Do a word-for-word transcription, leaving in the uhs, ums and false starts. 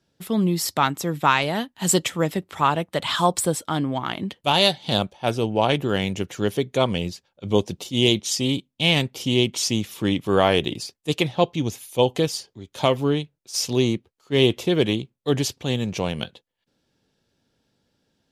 New sponsor Via has a terrific product that helps us unwind. Via Hemp has a wide range of terrific gummies of both the T H C and T H C-free varieties. They can help you with focus, recovery, sleep, creativity, or just plain enjoyment.